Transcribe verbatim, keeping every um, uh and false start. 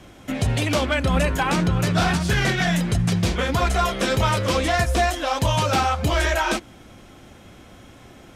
Y los menores están en Chile. Me mata o te mato y esa es la moda. Muera.